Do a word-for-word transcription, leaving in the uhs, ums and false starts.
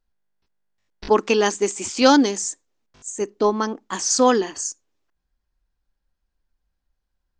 porque las decisiones se toman a solas.